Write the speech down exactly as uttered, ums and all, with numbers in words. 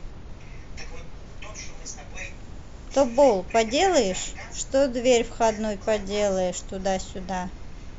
тобол поделаешь что дверь входной поделаешь туда сюда